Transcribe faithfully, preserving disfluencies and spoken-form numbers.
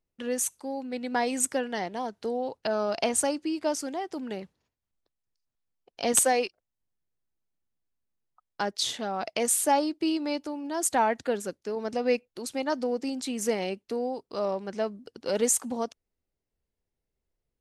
Risk को minimise करना है ना, तो एस आई पी का सुना है तुमने? एस आई अच्छा, एस आई पी में तुम ना स्टार्ट कर सकते हो। मतलब एक उसमें ना दो तीन चीजें हैं। एक तो अ, मतलब रिस्क बहुत